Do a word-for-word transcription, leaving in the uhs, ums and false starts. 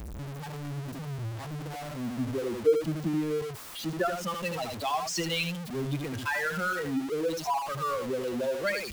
You get her working for you. She's done something like dog sitting, where you can hire her and you always offer her a really low rate.